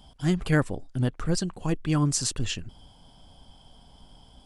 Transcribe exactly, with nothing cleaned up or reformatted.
I am careful, and at present quite beyond suspicion.